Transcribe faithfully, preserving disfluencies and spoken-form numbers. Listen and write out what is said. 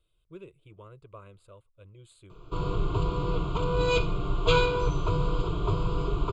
With it, he wanted to buy himself a new suit.